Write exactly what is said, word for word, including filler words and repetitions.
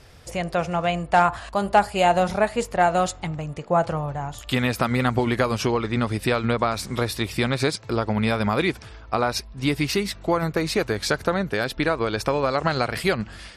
trescientos noventa contagiados registrados en veinticuatro horas. Quienes también han publicado en su boletín oficial nuevas restricciones es la Comunidad de Madrid. A las dieciséis cuarenta y siete exactamente ha expirado el estado de alarma en la región.